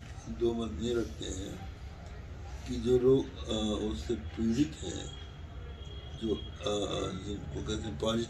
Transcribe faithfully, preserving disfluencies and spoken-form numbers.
दो मत ये रखते हैं कि जो लोग उससे पीड़ित हैं, जो जिनको कहते हैं पॉजिटिव